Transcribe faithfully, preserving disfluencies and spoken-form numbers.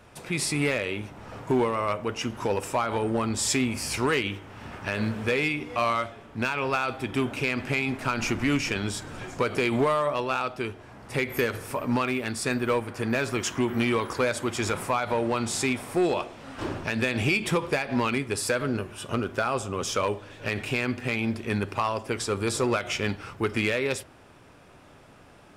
P C A, who are what you call a five oh one c three, and they are not allowed to do campaign contributions, but they were allowed to take their f money and send it over to Neslick's group, New York Class, which is a five oh one c four. And then he took that money, the seven hundred thousand or so, and campaigned in the politics of this election with the A S